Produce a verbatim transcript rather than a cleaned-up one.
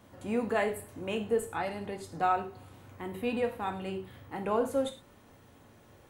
You guys make this iron rich dal and feed your family, and also